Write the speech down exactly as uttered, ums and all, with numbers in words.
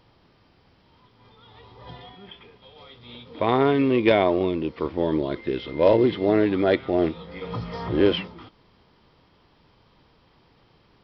Finally got one to perform like this. I've always wanted to make one. Just